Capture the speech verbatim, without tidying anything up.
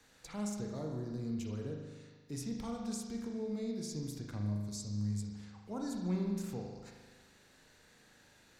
Fantastic. I really enjoyed it. Is he part of Despicable Me? This seems to come up for some reason. What is Winged for?